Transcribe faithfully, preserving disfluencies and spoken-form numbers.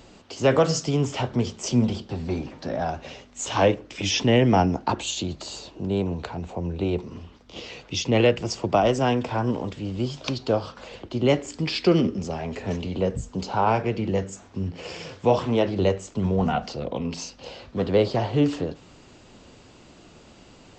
Dieser Gottesdienst hat mich ziemlich bewegt. Er zeigt, wie schnell man Abschied nehmen kann vom Leben. Wie schnell etwas vorbei sein kann und wie wichtig doch die letzten Stunden sein können, die letzten Tage, die letzten Wochen, ja die letzten Monate und mit welcher Hilfe